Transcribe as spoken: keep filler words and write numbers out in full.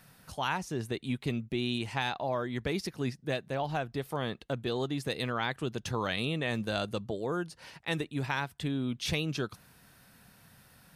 classes that you can be, ha- or you're basically, that they all have different abilities that interact with the terrain and the, the boards, and that you have to change your